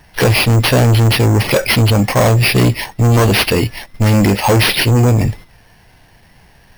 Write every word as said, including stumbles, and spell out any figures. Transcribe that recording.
Question turns into reflections on privacy and modesty, mainly of hosts and women.